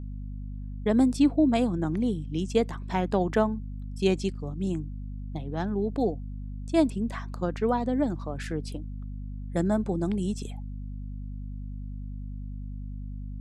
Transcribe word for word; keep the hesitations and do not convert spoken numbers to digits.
人们几乎没有能力理解党派斗争、阶级革命、美援卢布、舰艇坦克之外的任何事情，人们不能理解。